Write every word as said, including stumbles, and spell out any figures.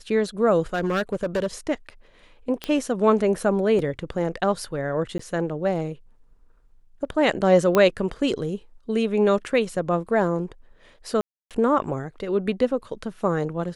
year's growth I mark with a bit of stick, in case of wanting some later to plant elsewhere or to send away. The plant dies away completely, leaving no trace above ground, so that if not marked it would be difficult to find what is